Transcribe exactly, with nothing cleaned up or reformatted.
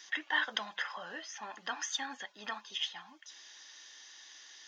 La plupart d'entre eux sont d'anciens identifiants